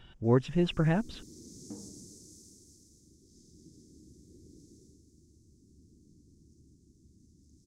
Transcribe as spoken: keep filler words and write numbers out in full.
Words of his, perhaps?